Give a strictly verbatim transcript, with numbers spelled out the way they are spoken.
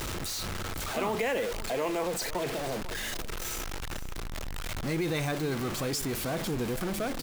I don't get it. I don't know what's going on. Maybe they had to replace the effect with a different effect?